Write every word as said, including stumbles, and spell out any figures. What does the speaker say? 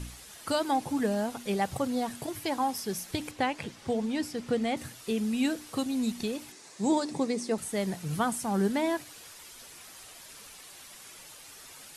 Comme en couleur est la première conférence spectacle pour mieux se connaître et mieux communiquer. Vous retrouvez sur scène Vincent Lemaire,